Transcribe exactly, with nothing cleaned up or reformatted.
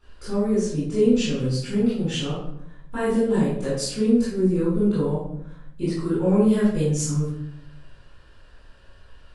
notoriously dangerous drinking shop, by the light that streamed through the open door, it could only have been some